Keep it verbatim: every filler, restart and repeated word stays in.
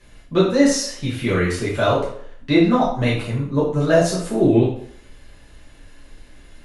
But this, he furiously felt, did not make him look the less a fool.